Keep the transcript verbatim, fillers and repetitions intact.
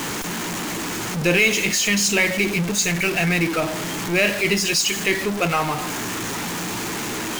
The range extends slightly into Central America, where it is restricted to Panama.